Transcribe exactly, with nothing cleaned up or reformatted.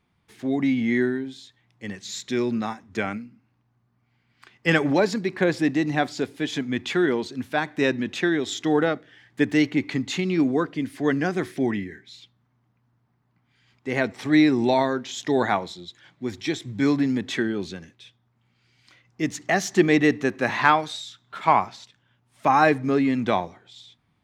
forty years and it's still not done. And it wasn't because they didn't have sufficient materials. In fact, they had materials stored up that they could continue working for another forty years. They had three large storehouses with just building materials in it. It's estimated that the house cost five million dollars.